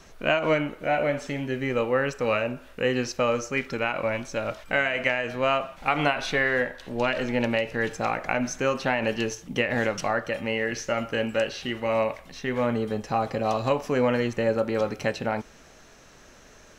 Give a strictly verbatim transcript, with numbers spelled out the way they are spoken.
That one, that one seemed to be the worst one. They just fell asleep to that one, so. All right, guys, well, I'm not sure what is gonna make her talk. I'm still trying to just get her to bark at me or something, but she won't, she won't even talk at all. Hopefully one of these days I'll be able to catch it on.